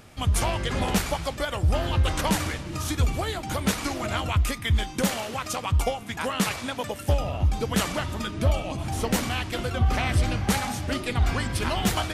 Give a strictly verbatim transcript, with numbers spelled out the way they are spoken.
I'm a target, motherfucker, better roll out the carpet. See the way I'm coming through and how I kick in the door. Watch how I coffee grind like never before. The way I rap from the door, so immaculate and passionate. When I'm speaking, I'm preaching. All my